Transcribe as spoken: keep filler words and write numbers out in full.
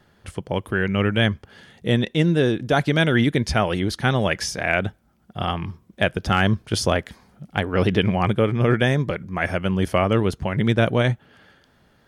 football career at Notre Dame. And in the documentary, you can tell he was kind of like sad um, at the time, just like, I really didn't want to go to Notre Dame, but my heavenly Father was pointing me that way.